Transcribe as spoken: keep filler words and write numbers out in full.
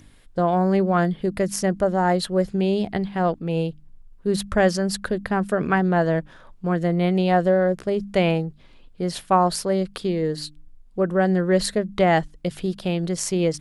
the only one who could sympathize with me and help me, whose presence could comfort my mother more than any other earthly thing, is falsely accused, would run the risk of death if he came to see his